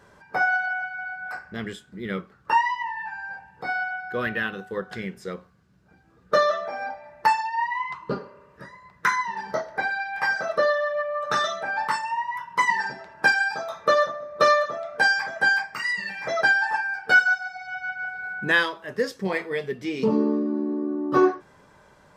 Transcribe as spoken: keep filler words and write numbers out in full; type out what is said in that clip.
And I'm just, you know, going down to the fourteenth, so. Now, at this point, we're in the D.